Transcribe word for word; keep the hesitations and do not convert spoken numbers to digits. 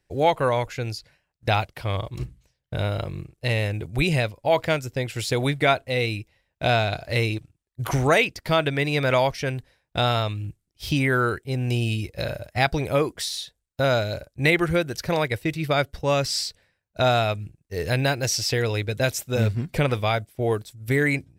walker auctions dot com. Um, and we have all kinds of things for sale. We've got a uh, a great condominium at auction um, here in the uh, Appling Oaks uh, neighborhood that's kind of like a fifty-five plus, um, and not necessarily, but that's the mm-hmm. kind of the vibe for it. It's very